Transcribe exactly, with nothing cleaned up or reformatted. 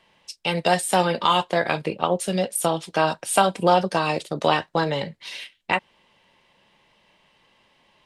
and best-selling author of The Ultimate Self Self-Love Guide for Black Women.